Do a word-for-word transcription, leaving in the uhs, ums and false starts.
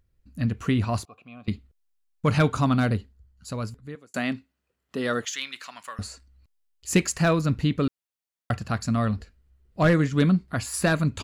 in the pre-hospital community. But how common are they? So as Viv was saying, they are extremely common for us. six thousand people heart attacks in Ireland. Irish women are seven